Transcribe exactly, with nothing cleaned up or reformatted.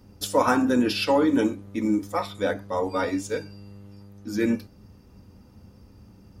Vorhandene Scheunen in Fachwerkbauweise sind